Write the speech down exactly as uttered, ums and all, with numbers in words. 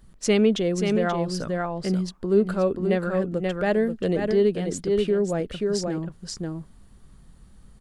Sammy J was, Sammy there, J also, was there also, and his blue and coat his blue never coat had looked never better looked than better it did against the pure white, pure white of the snow.